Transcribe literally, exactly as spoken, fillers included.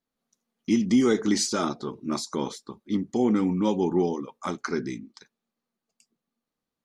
Il dio eclissato, nascosto, impone un nuovo ruolo al credente.